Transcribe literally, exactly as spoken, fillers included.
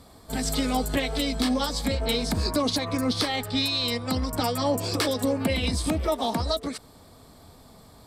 Parece que não peguei duas vezes. Deu cheque no cheque, não no talão todo mês. Fui pra Valhalla porque